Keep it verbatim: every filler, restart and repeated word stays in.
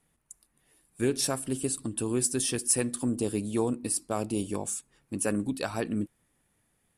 Wirtschaftliches und touristisches Zentrum der Region ist Bardejov mit seinem gut erhaltenen